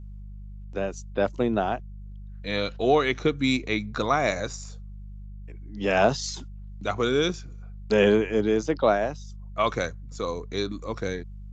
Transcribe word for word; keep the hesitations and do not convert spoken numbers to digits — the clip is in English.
That's definitely not. Uh, or it could be a glass. Yes. That's what it is? It, it is a glass. Okay. So, it okay.